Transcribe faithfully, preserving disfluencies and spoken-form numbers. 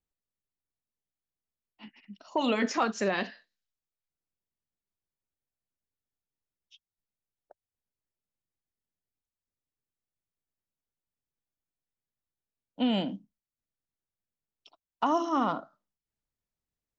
后轮儿翘起来了。嗯啊，